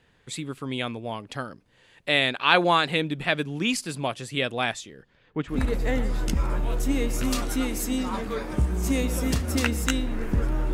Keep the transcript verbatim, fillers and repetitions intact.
receiver for me on the long term. And I want him to have at least as much as he had last year, which would T A C, T A C, T A C, T A C, T A C.